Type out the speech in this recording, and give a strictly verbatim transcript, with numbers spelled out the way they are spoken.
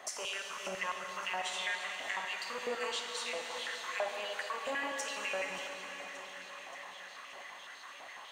relationship.